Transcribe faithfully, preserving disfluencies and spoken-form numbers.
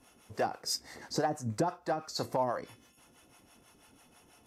ducks. So that's Duck Duck Safari.